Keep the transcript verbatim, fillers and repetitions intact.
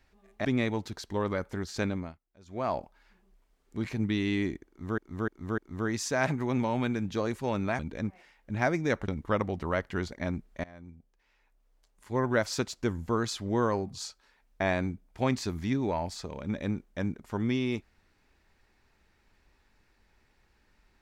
and being able to explore that through cinema as well. We can be very, very, very, very sad one moment and joyful in that, and and having the incredible directors and and photograph such diverse worlds and points of view also, and and and for me,